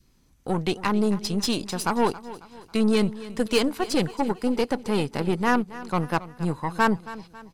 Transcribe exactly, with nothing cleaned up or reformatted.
ổn định an ninh chính trị cho xã hội. Tuy nhiên, thực tiễn phát triển khu vực kinh tế tập thể tại Việt Nam còn gặp nhiều khó khăn.